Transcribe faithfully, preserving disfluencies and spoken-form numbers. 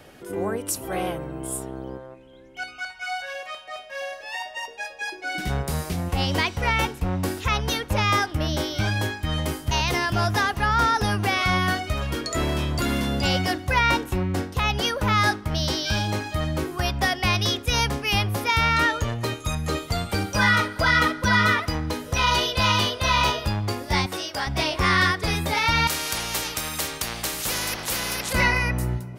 for its friends. Hey, my friends, can you tell me? Animals are all around. Hey, good friends, can you help me with the many different sounds? Quack, quack, quack, neigh, neigh, neigh. Let's see what they have to say. Chirp,